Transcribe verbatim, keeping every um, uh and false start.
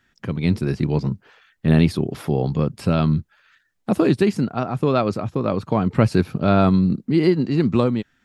coming into this, he wasn't in any sort of form. But um, I thought it was decent. I, I thought that was I thought that was quite impressive. Um, it didn't, it didn't blow me